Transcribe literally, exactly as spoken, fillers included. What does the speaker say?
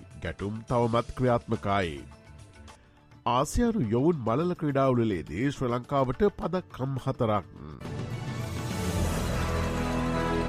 ගැටුම් තවමත් ක්‍රියාත්මකයි. ආසියානු යොවුන් මලල ක්‍රීඩාවලදී ශ්‍රී ලංකාවට පදක්කම් හතරක්.